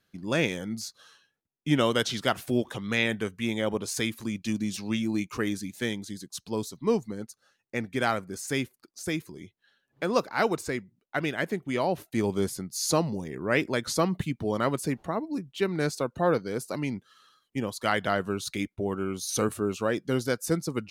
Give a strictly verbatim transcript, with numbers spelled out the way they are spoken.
lands, you know, that she's got full command of being able to safely do these really crazy things, these explosive movements, and get out of this safe safely. And look, I would say, I mean, I think we all feel this in some way, right? Like some people, and I would say probably gymnasts are part of this. I mean, you know, skydivers, skateboarders, surfers, right? There's that sense of